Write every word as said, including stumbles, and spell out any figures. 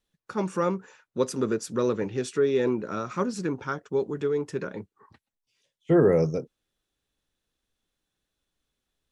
come from? What's some of its relevant history, and uh, how does it impact what we're doing today? Sure. Uh, the